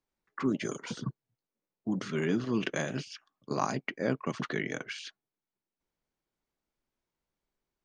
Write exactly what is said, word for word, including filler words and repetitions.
Cruisers would be rebuilt as light aircraft carriers.